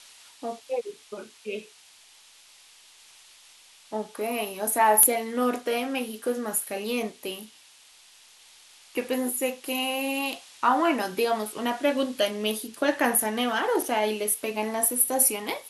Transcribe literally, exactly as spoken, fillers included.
Ok, porque, ok, o sea, hacia el norte de México es más caliente. Yo pensé que, ah, bueno, digamos, una pregunta, ¿en México alcanza a nevar? O sea, ¿y les pegan las estaciones?